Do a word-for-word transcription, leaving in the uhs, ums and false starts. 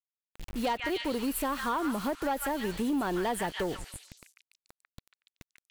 यात्रेपूर्वीचा हा महत्त्वाचा विधी मानला जातो।